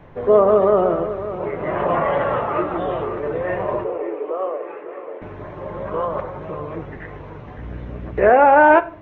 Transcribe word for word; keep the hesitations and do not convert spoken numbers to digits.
يا